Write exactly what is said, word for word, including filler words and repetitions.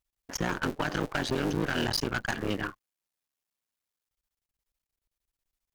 en quatre ocasions durant la seva carrera.